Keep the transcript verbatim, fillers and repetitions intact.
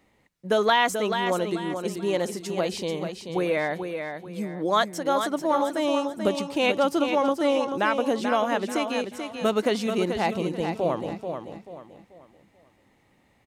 The last the thing last you want to do is be in a situation, in a situation where, where you want to go want to the formal thing, thing, but you can't but go you to the formal thing, thing, not because you not don't, because have, a ticket, have a ticket, but because you but didn't because pack you anything, anything formal. formal.